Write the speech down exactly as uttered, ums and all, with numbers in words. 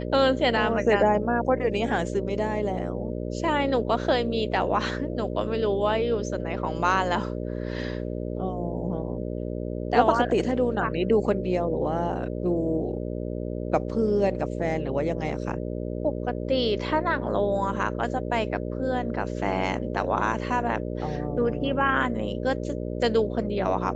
เออเสียดายเหมือนกัน เสียดายมากเพราะเดี๋ยวนี้หาซื้อไม่ได้แล้วใช่หนูก็เคยมีแต่ว่าหนูก็ไม่รู้ว่าอยู่ส่วนไหนของบ้านแล้วอ๋อแล้วปแต่ว่ากติถ้าดูหนังนี้ดูคนเดียวหรือว่าดูกับเพื่อนกับแฟนหรือว่ายังไงอะคะปกติถ้าหนังโรงอะค่ะก็จะไปกับเพื่อนกับแฟนแต่ว่าถ้าแบบอ๋อดูที่บ้านนี่ก็จะจะดูคนเดียวอะค่ะ